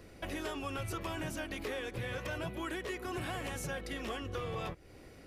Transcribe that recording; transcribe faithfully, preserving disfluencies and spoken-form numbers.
लांबूनच पाण्यासाठी खेळ खेळताना पुढे टिकून राहण्यासाठी म्हणतो